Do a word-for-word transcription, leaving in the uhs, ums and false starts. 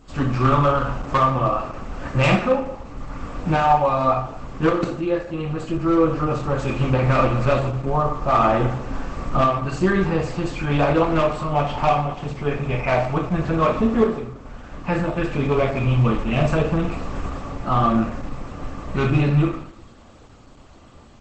Mister Driller from uh, Namco. Now, uh, there was a D S game, Mister Driller Drill Express, that came back out like in two thousand four or five. Um, the series has history. I don't know so much how much history I think it has with Nintendo. I think there was a, has enough history to go back to Game Boy Advance, I think. Um, it would be a new...